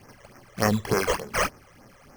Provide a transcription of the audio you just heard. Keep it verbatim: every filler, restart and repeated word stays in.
and patience.